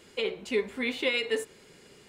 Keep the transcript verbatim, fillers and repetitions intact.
to appreciate this